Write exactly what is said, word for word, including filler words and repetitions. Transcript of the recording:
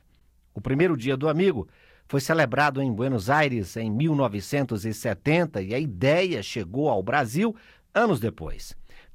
O primeiro Dia do Amigo foi celebrado em Buenos Aires em mil novecentos e setenta e a ideia chegou ao Brasil anos depois.